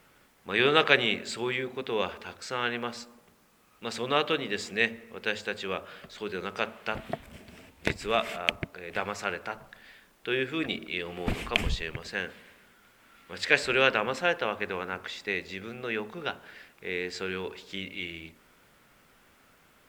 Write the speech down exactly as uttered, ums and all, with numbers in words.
まあ、世の中にそういうことはたくさんあります。まあ、その後にですね、私たちはそうではなかった、実は騙されたというふうに思うのかもしれません。しかしそれは騙されたわけではなくして、自分の欲がそれを引き